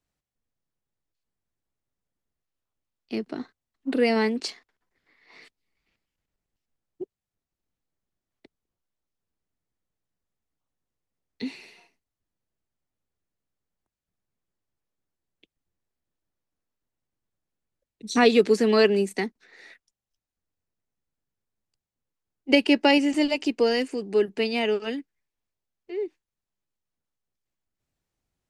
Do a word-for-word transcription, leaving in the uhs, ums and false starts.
Epa, revancha. Ay, yo puse modernista. ¿De qué país es el equipo de fútbol Peñarol? Mm,